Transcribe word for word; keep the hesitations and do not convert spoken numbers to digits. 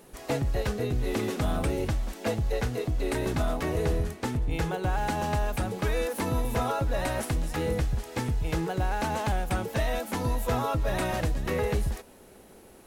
eh, eh, eh, eh, my way, eh, eh, eh, eh, my way. In my life, I'm grateful for blessings, yeah. In my life, I'm thankful for better days.